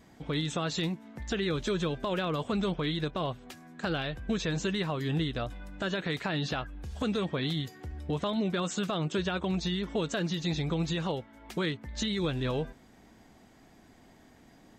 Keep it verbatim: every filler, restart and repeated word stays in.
回忆刷新，这里有舅舅爆料了混沌回忆的 buff， 看来目前是立好云里的，大家可以看一下混沌回忆。我方目标释放最佳攻击或战绩进行攻击后，为记忆稳留。